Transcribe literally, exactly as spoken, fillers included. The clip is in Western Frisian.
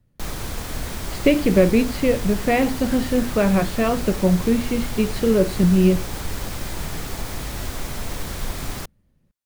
Stikje by bytsje befêstige se foar harsels de konklúzjes dy't se lutsen hie.